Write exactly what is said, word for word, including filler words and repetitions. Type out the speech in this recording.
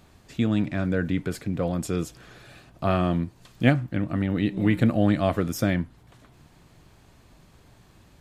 healing and their deepest condolences. Um, yeah, and I mean, we, we can only offer the same.